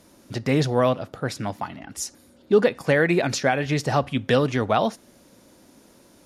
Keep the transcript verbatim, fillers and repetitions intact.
In today's world of personal finance, you'll get clarity on strategies to help you build your wealth